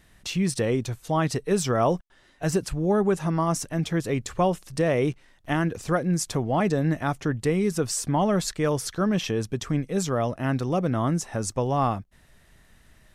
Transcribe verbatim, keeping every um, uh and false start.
Tuesday to fly to Israel as its war with Hamas enters a twelfth day and threatens to widen after days of smaller-scale skirmishes between Israel and Lebanon's Hezbollah.